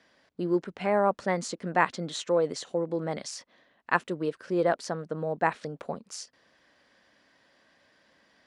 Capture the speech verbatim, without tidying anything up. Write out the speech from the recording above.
We will prepare our plans to combat and destroy this horrible menace, after we have cleared up some of the more baffling points.